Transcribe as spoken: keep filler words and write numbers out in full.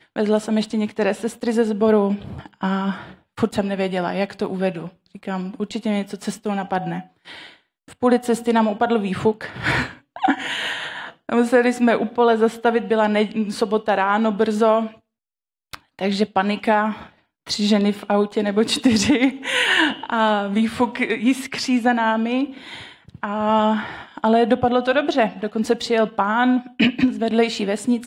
Vezla jsem ještě některé sestry ze sboru a furt jsem nevěděla, jak to uvedu. Říkám, určitě mě něco cestou napadne. V půli cesty nám upadl výfuk. Museli jsme u pole zastavit, byla ne- sobota ráno brzo, takže panika, tři ženy v autě nebo čtyři a výfuk jiskří za námi. A, ale dopadlo to dobře. Dokonce přijel pán z vedlejší vesnice